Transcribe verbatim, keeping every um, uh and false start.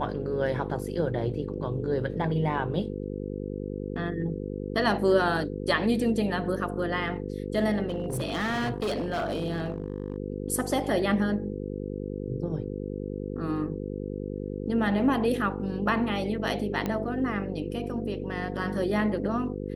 mọi người học thạc sĩ ở đấy thì cũng có người vẫn đang đi làm ấy. À, tức là vừa chẳng như chương trình là vừa học vừa làm, cho nên là mình sẽ tiện lợi uh, sắp xếp thời gian hơn. Đúng rồi. À. Nhưng mà nếu mà đi học ban ngày như vậy thì bạn đâu có làm những cái công việc mà toàn thời gian được đúng không?